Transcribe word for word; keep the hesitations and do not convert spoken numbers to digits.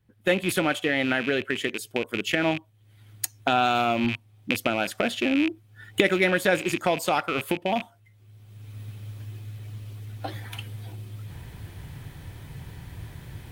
Thank you so much, Darian, and I really appreciate the support for the channel. Um, that's my last question. Gecko Gamer says, is it called soccer or football?